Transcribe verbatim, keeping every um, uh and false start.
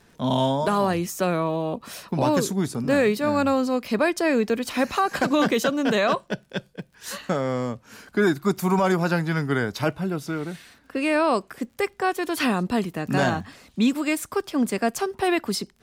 어. 나와 있어요. 그럼 맞게 어, 쓰고 있었네. 네, 이정현 네. 아나운서 개발자의 의도를 잘 파악하고 계셨는데요. 어, 그래, 그 두루마리 화장지는 그래 잘 팔렸어요, 그래? 그게요, 그때까지도 잘 안 팔리다가 네. 미국의 스콧 형제가 천팔백구십